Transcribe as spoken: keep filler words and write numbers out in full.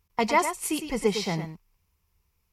Adjust seat position.